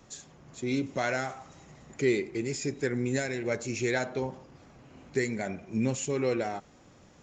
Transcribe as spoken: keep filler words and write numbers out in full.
¿sí? Para que en ese terminar el bachillerato tengan no solo la